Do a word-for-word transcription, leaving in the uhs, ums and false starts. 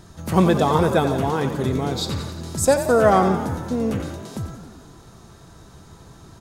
From Madonna down the line, pretty much. Except for, um, hmm,